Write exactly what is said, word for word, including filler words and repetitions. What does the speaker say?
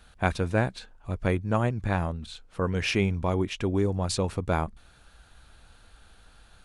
Out of that, I paid nine pounds for a machine by which to wheel myself about.